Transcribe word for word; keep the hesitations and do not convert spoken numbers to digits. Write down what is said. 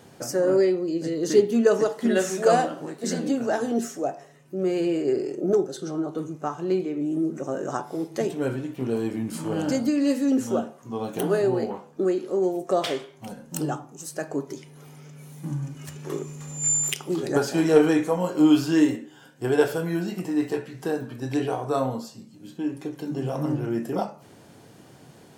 Ça, oui, oui, j'ai, j'ai dû le voir qu'une fois. Oui, j'ai dû le voir une fois. Mais non, parce que j'en ai entendu parler, il nous le racontait. Tu m'avais dit que tu l'avais vu une fois. J'ai dû le vu une ouais, fois. Dans un carrefour. Oui, oui, oui, au, au carré. Ouais. Là, juste à côté. Mmh. Oui, voilà. Parce qu'il y avait, comment, Eusé, il y avait la famille Eusé qui était des capitaines, puis des Desjardins aussi. Parce que le capitaine Desjardins, mmh. j'avais été là.